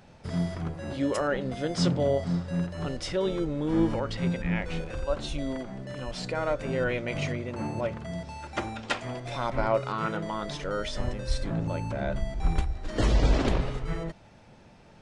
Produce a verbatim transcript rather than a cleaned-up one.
You are invincible until you move or take an action. It lets you, you know, scout out the area, make sure you didn't, like, pop out on a monster or something stupid like that.